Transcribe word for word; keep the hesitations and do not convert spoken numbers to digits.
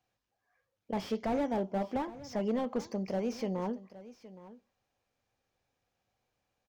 La xicalla del poble, seguint el costum tradicional,